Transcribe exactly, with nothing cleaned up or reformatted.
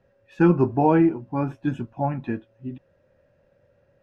So the boy was disappointed.